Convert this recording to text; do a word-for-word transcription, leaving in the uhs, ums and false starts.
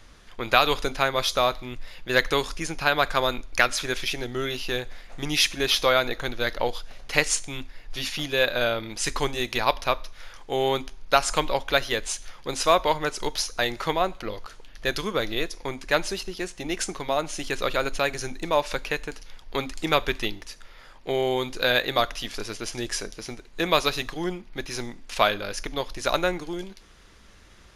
und dadurch den Timer starten. Wie gesagt, durch diesen Timer kann man ganz viele verschiedene mögliche Minispiele steuern. Ihr könnt wie gesagt auch testen, wie viele ähm, Sekunden ihr gehabt habt, und das kommt auch gleich jetzt. Und zwar brauchen wir jetzt ups, einen Command-Block, der drüber geht, und ganz wichtig ist, die nächsten Commands, die ich jetzt euch alle zeige, sind immer auf verkettet und immer bedingt und äh, immer aktiv. Das ist das nächste. Das sind immer solche grün mit diesem Pfeil da. Es gibt noch diese anderen grün,